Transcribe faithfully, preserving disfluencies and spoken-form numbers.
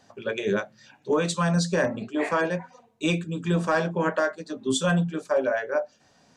लगेगा। तो OH minus क्या है, न्यूक्लियोफाइल है। एक न्यूक्लियोफाइल को हटा के जब दूसरा न्यूक्लियोफाइल आएगा